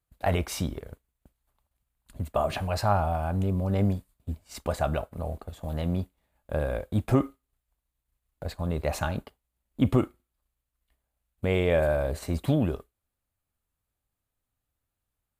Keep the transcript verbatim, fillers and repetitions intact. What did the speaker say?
Alexis, euh, il dit, bah, j'aimerais ça amener mon ami. Il dit, c'est pas sa blonde. Donc, son ami, euh, il peut, parce qu'on était cinq, il peut. Mais euh, c'est tout, là.